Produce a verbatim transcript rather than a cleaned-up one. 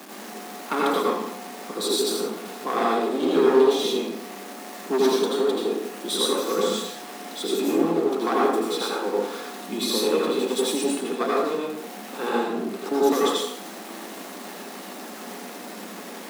あなたが私たちの周りにいろいろし、無事を求めて、You saw it first. So if you want to buy, for example, you say, okay, just choose to buy it and pull first.